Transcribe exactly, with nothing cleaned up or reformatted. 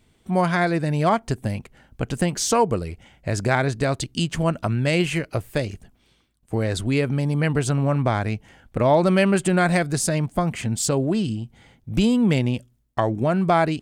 more highly than he ought to think, but to think soberly, as God has dealt to each one a measure of faith. For as we have many members in one body, but all the members do not have the same function, so we, being many, are one body